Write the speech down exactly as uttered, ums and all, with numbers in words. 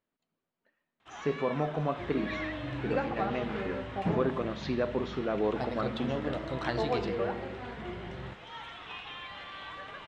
Se formó como actriz, pero finalmente fue reconocida por su labor como artista.